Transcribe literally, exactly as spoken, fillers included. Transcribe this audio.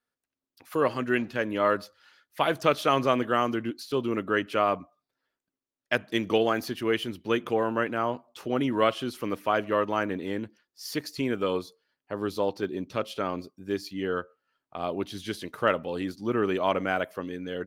for one hundred ten yards, five touchdowns on the ground. They're do, still doing a great job at in goal line situations. Blake Corum right now, twenty rushes from the five-yard line and in. sixteen of those have resulted in touchdowns this year, uh, which is just incredible. He's literally automatic from in there.